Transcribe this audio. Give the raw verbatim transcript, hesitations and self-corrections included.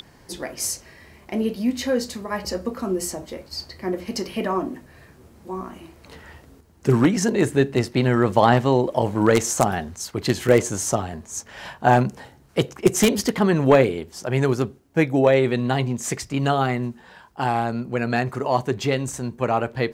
race, and yet you chose to write a book on this subject, to kind of hit it head on. Why? The reason is that there's been a revival of race science, which is racist science. Um, it, it seems to come in waves. I mean, there was a big wave in nineteen sixty-nine um, when a man called Arthur Jensen put out a paper